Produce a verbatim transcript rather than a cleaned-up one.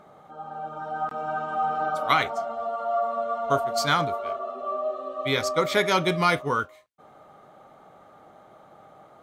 That's right. Perfect sound effect. But yes, go check out Good Mic Work.